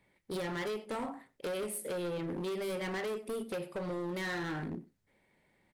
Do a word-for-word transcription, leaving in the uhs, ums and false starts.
Y amaretto es, eh, viene del amaretti, que es como una,